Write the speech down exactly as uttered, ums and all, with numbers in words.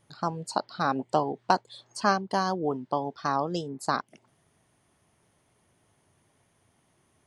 勘測鹹度不參加緩步跑練習